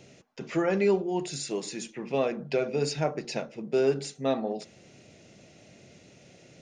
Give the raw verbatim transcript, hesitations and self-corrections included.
The perennial water sources provide diverse habitat for birds, mammals,